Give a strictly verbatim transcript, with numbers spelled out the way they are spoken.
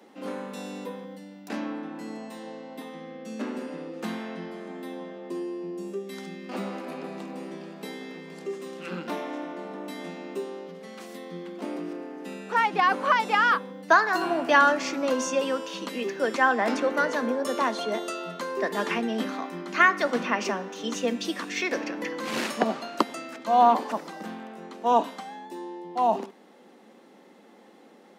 快点，快点！房梁的目标是那些有体育特招、篮球方向名额的大学。等到开年以后，他就会踏上提前批考试的征程。哦哦哦哦！